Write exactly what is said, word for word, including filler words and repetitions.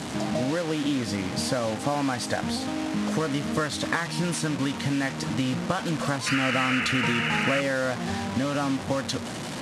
really easy, so follow my steps. For the first action, simply connect the button press node on to the player node on port